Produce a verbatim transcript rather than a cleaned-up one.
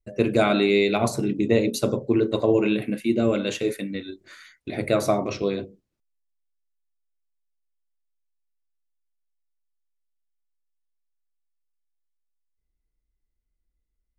ترجع للعصر البدائي بسبب كل التطور اللي احنا فيه ده، ولا شايف ان ال- الحكاية صعبة شوية؟